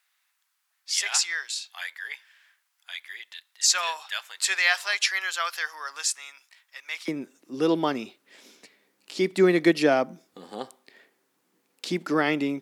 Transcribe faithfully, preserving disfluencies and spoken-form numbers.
Six yeah, years. I agree. I agree. It, it, so, it definitely to the athletic trainers out there who are listening and making little money, keep doing a good job. Uh-huh. Keep grinding.